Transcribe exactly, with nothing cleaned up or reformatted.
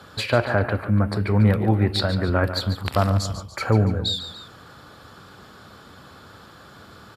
Statthalter von Macedonia Ovid sein Geleit zum Verbannungsort Tomis.